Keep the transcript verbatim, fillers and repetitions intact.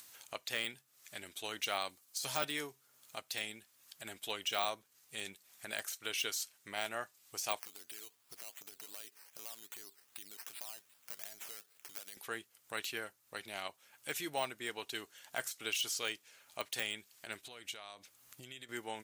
Obtain an employee job. So how do you obtain an employee job in an expeditious manner? Without further ado, without further delay, allow me to demystify that answer to that inquiry right here, right now. If you want to be able to expeditiously obtain an employee job, you need to be willing